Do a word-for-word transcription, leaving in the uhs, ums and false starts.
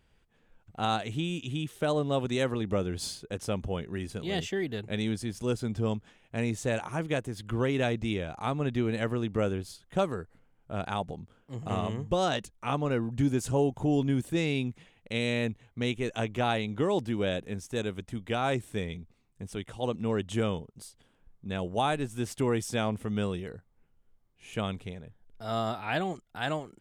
Uh, he he fell in love with the Everly Brothers at some point recently. Yeah, sure he did. And he was he's listening to them, and he said, "I've got this great idea. I'm going to do an Everly Brothers cover uh, album, mm-hmm. um, but I'm going to do this whole cool new thing and make it a guy and girl duet instead of a two guy thing." And so he called up Norah Jones. Now, why does this story sound familiar, Sean Cannon? Uh, I don't, I don't